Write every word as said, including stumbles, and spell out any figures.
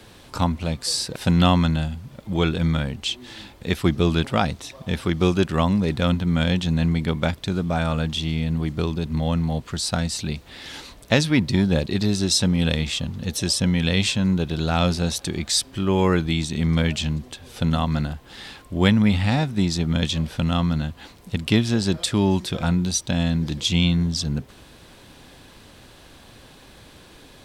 complex phenomena will emerge if we build it right. If we build it wrong, they don't emerge, and then we go back to the biology and we build it more and more precisely. As we do that, it is a simulation. It's a simulation that allows us to explore these emergent phenomena. When we have these emergent phenomena, it gives us a tool to understand the genes and the